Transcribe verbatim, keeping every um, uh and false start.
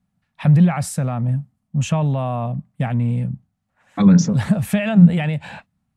الحمد لله على السلامة، إن شاء الله يعني الله يسلمك. فعلا يعني